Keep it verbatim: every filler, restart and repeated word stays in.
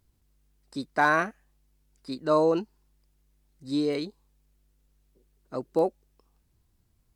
chị ta, chị đôn, dì, ấu bốc